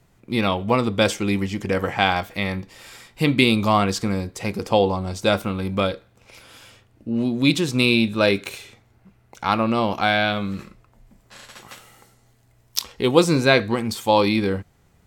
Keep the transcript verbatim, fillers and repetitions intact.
you know, one of the best relievers you could ever have. And him being gone is going to take a toll on us, definitely. But we just need, like, I don't know. I, um, it wasn't Zach Britton's fault either.